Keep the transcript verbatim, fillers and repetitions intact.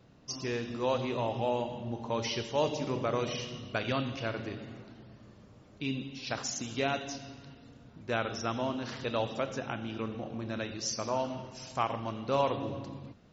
که گاهی آقا مکاشفاتی رو براش بیان کرده. این شخصیت در زمان خلافت امیرالمؤمنین علیه السلام فرماندار بود